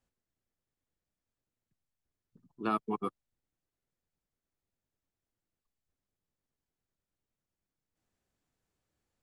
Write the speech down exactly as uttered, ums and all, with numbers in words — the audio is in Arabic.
لا هو